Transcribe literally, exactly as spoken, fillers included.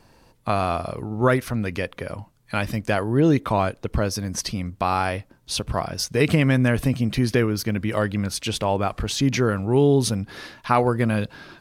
uh, right from the get-go. And I think that really caught the president's team by surprise. They came in there thinking Tuesday was going to be arguments just all about procedure and rules and how we're going to